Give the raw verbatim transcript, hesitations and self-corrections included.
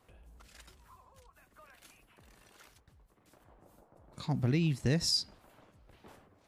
Can't believe this.